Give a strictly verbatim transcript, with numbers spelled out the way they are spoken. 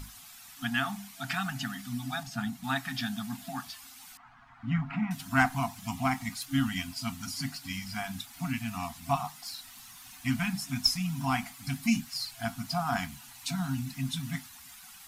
But now, a commentary from the website Black Agenda Report. You can't wrap up the Black experience of the sixties and put it in a box. Events that seemed like defeats at the time turned into victories.